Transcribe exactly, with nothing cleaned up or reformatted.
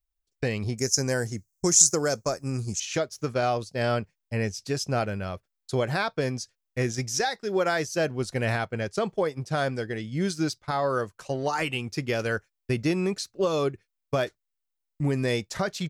thing. He gets in there, he pushes the red button, he shuts the valves down, and it's just not enough. So what happens is exactly what I said was going to happen. At some point in time, they're going to use this power of colliding together. They didn't explode, but when they touch each